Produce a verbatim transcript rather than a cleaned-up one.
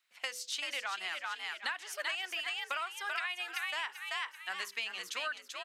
has cheated, has on, cheated him. on him. Not just with Not Andy, just with Andy, but also but a guy also named Seth. Seth. Now, this being now, in Georgia.